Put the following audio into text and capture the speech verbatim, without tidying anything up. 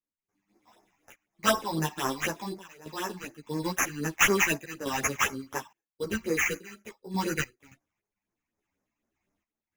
Dopo una pausa compare la guardia che con voce minacciosa gridò a Giacinta: «Udite il segreto o morirete».